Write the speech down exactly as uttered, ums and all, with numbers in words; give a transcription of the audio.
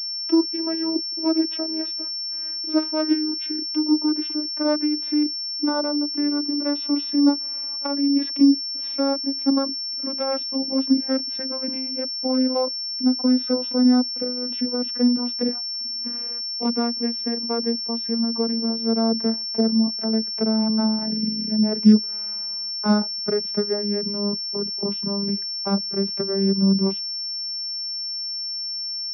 Тут и мое водится место. Захвалюючи дugogodišnjoj tradiciji, naravno prirodnim resursima, ali i niskim satnicama, rudarstvo u Bosni i Hercegovini je pojilo na koji se oslanja prerađivačka industrija. Odakle se vade fosilna goriva za rad termoelektrana i energiju, a predstavlja jedno od osnovnih, a predstavlja jedno od osnovnih